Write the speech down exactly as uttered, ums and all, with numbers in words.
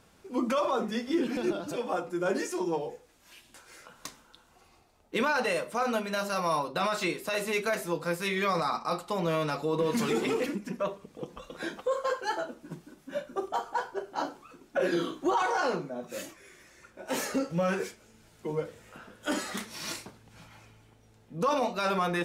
もう我慢できる。ちょっと待って、何その。今までファンの皆様を騙し、再生回数を稼ぐような悪党のような行動を取り入れて笑うんだって。ま、ごめん。どうもガルマンです。